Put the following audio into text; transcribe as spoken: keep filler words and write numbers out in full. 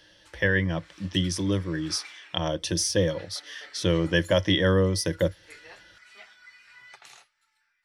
pairing up these liveries uh, to sails. So they've got the arrows, they've got